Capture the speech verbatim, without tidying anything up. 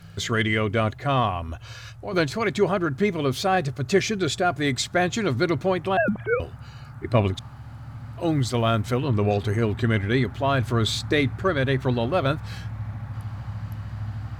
radio dot com. More than twenty-two hundred people have signed a petition to stop the expansion of Middle Point landfill. Republic owns the landfill in the Walter Hill community, applied for a state permit April eleventh.